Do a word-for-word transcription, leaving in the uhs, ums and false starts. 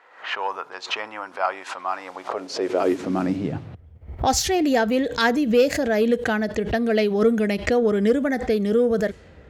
sure that there's genuine value for money, and we couldn't see value for money here. ஆஸ்திரேலியாவில் அதிவேக ரயிலுக்கான திட்டங்களை ஒருங்கிணைக்க ஒரு நிறுவனத்தை நிறுவுவதற்கு